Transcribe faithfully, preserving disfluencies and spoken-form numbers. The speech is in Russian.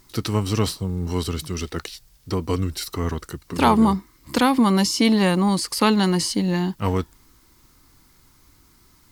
Это во взрослом возрасте уже так долбануть сковородкой. Травма. Травма, насилие, ну, сексуальное насилие. А вот